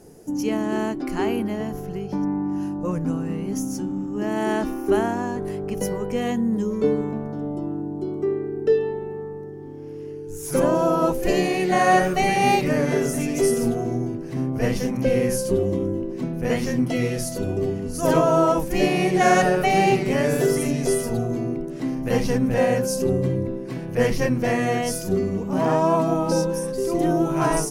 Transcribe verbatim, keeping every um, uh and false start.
Ist ja keine Pflicht, oh Neues zu erfahren, gibt's wohl genug. So viele Wege siehst du, welchen gehst du, welchen gehst du? So viele Wege siehst du, welchen wählst du, welchen wählst du aus? Du hast